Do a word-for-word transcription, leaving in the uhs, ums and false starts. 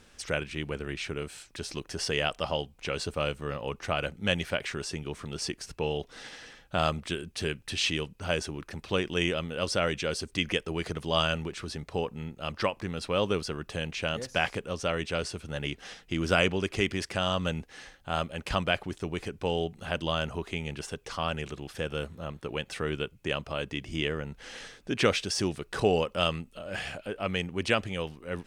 strategy, whether he should have just looked to see out the whole Joseph over or try to manufacture a single from the sixth ball um, to, to to shield Hazlewood completely. Um, Alzarri Joseph did get the wicket of Lyon, which was important. Um, dropped him as well. There was a return chance yes. back at Alzarri Joseph, and then he, he was able to keep his calm and um, and come back with the wicket ball. Had Lyon hooking and just a tiny little feather um, that went through that the umpire did hear, and that Josh De Silva caught. Um, I, I mean, we're jumping all,